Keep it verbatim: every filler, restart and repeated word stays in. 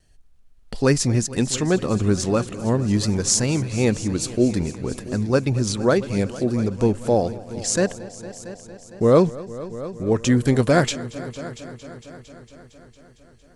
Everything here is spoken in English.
placing his instrument under his left arm using the same hand he was holding it with, and letting his right hand holding the bow fall, he said, "Well, what do you think of that?"